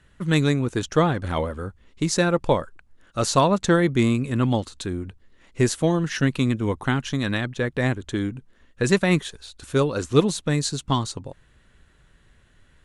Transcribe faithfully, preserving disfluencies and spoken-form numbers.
Mingling with his tribe, however, he sat apart, a solitary being in a multitude, his form shrinking into a crouching and abject attitude, as if anxious to fill as little space as possible.